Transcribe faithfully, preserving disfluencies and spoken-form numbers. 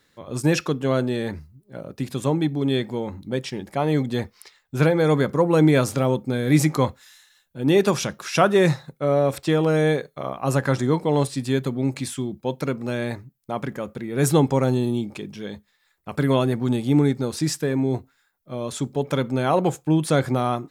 zneškodňovanie týchto zombie buniek vo väčšine tkaní, kde zrejme robia problémy a zdravotné riziko. Nie je to však všade v tele a za každých okolností tieto bunky sú potrebné napríklad pri reznom poranení, keďže na privolanie buniek imunitného systému sú potrebné, alebo v plúcach na